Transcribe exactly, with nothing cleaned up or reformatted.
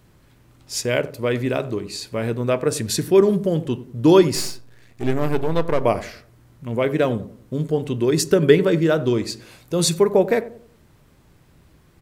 certo? Vai virar dois, vai arredondar para cima. Se for um ponto dois, ele não arredonda para baixo, não vai virar um. um ponto dois também vai virar dois. Então, se for qualquer